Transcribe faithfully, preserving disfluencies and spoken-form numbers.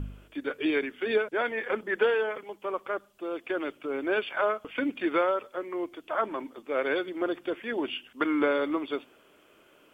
ابتدائية ريفية. يعني البداية المنطلقات كانت ناجحة في انتظار أنه تتعمم الظاهرة هذه، ما نكتفيوش باللمسة